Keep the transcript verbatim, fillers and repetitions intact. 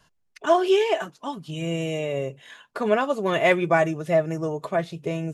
Oh yeah. Oh yeah. Come on, I was when everybody was having their little crushy things